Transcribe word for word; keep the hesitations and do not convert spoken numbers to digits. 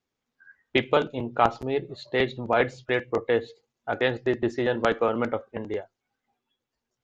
People in Kashmir staged widespread protests against this decision by Government of India.